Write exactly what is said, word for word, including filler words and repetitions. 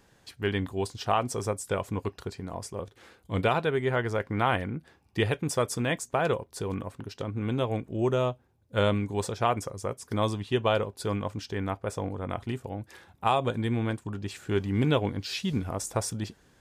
Ich will den großen Schadensersatz, der auf einen Rücktritt hinausläuft. Und da hat der BGH gesagt, nein, die hätten zwar zunächst beide Optionen offen gestanden, Minderung oder ähm, großer Schadensersatz, genauso wie hier beide Optionen offen stehen, Nachbesserung oder Nachlieferung. Aber in dem Moment, wo du dich für die Minderung entschieden hast, hast du dich